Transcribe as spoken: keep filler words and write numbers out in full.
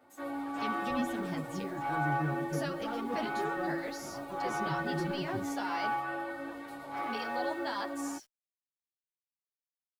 Give me some hints here. So it can fit into a purse, does not need to be outside, can be a little nuts.